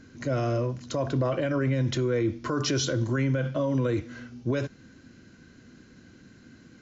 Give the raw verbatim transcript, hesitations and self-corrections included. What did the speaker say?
uh, talked about entering into a purchase agreement only with